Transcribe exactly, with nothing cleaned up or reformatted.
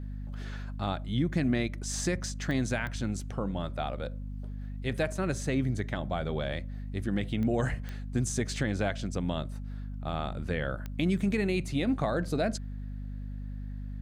Uh, you can make six transactions per month out of it. If that's not a savings account, by the way, if you're making more than six transactions a month uh, there. And you can get an A T M card, so that's